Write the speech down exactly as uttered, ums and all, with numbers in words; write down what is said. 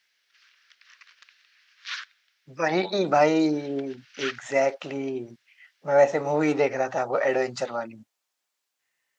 वही भाई, एग्ज़ैक्टली। मैं वैसे मूवी देख रहा था वो एडवेंचर वाली।